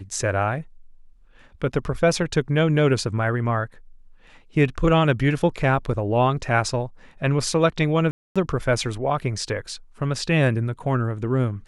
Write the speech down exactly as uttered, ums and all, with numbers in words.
said I. But the professor took no notice of my remark. He had put on a beautiful cap with a long tassel and was selecting one of the other professor's walking sticks from a stand in the corner of the room.